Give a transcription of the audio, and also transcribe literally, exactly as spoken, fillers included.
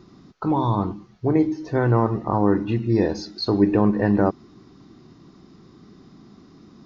Come on, we need to turn on our G P S so we don't end up